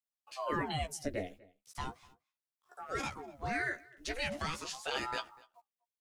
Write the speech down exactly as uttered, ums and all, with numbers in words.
Your needs today. So, where? Do you have any advice for